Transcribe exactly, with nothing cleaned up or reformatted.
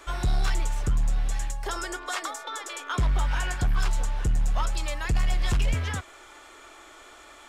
I'm on one it. Come in abundance. I'ma pop out of the function. Walking in, I got it jump, get it jump.